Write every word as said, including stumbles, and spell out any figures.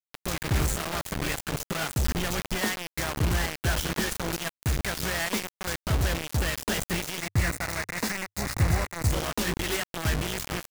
только танцевать в леском страст. Я в океане говна и даже весел нет. Скажи, ориентирует тотем, не стоит среди легенд. Сорвать решили пушку, вот он, золотой билет, но обелиск